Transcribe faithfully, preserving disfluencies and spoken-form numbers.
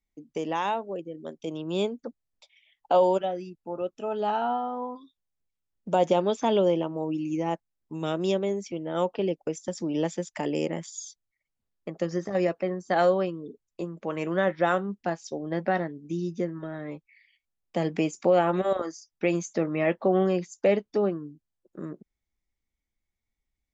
del agua y del mantenimiento. Ahora, y por otro lado, vayamos a lo de la movilidad. Mami ha mencionado que le cuesta subir las escaleras. Entonces había pensado en, en poner unas rampas o unas barandillas, mae. Tal vez podamos brainstormear con un experto en,